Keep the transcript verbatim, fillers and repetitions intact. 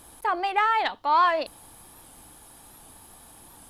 จำไม่ได้เหรอก้อย